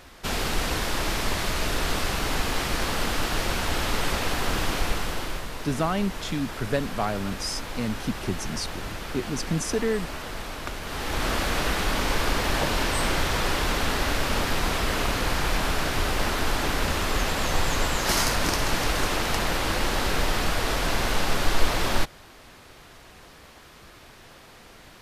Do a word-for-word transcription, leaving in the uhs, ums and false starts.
Designed to prevent violence and keep kids in school, it was considered